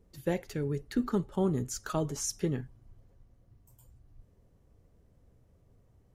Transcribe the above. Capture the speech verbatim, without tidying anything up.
vector with two components called a spinor.